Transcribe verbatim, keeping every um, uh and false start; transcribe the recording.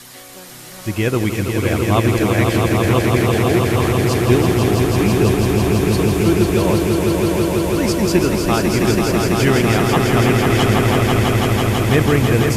Together we can put our love into action and help others build some fruit of God. Please consider the party given during our upcoming mission, remembering that